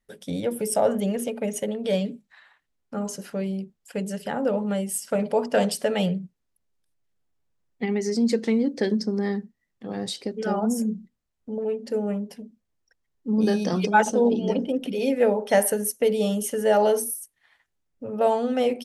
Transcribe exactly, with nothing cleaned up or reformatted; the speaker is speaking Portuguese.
aqui, eu fui sozinha, sem conhecer ninguém. Nossa, foi, foi desafiador, mas foi importante também. É, mas a gente aprende tanto, né? Eu acho que é Nossa, tão... muito, muito. Muda E tanto a eu nossa acho vida. muito incrível que essas experiências, elas vão meio